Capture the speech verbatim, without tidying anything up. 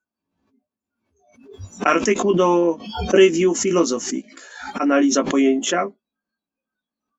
Artykuł do Review Philosophic. Analiza pojęcia.